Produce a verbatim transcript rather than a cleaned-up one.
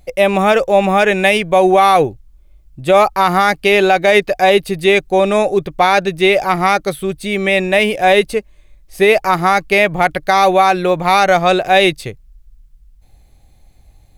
एम्हर ओम्हर नहि बौआउ। जँ अहाँकेँ लगैत अछि जे कोनो उत्पाद जे अहाँक सूचीमे नहि अछि से अहाँकेँ भटका वा लोभा रहल अछि।